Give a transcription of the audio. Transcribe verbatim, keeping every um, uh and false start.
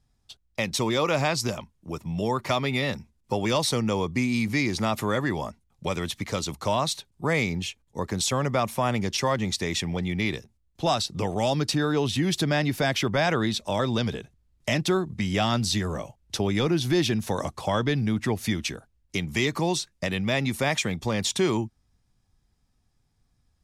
And Toyota has them, with more coming in. But we also know a B E V is not for everyone, whether it's because of cost, range, or concern about finding a charging station when you need it. Plus, the raw materials used to manufacture batteries are limited. Enter Beyond Zero, Toyota's vision for a carbon-neutral future. In vehicles and in manufacturing plants, too.